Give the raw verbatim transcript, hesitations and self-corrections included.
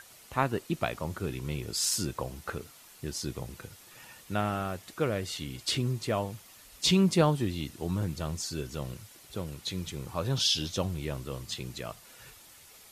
它的一百公克里面有四公克，有四公克。那过来是青椒，青椒就是我们很常吃的这种这种青椒，好像时钟一样这种青椒。